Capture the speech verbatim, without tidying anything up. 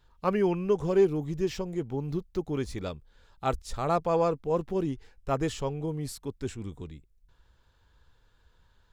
আমি অন্য ঘরের রোগীদের সঙ্গে বন্ধুত্ব করেছিলাম আর ছাড়া পাওয়ার পরপরই তাদের সঙ্গ মিস করতে শুরু করি।